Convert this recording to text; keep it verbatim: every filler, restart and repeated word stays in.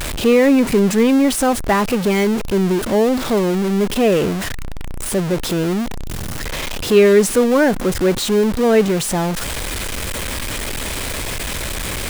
"Here you can dream yourself back again in the old home in the cave," said the king. "Here is the work with which you employed yourself."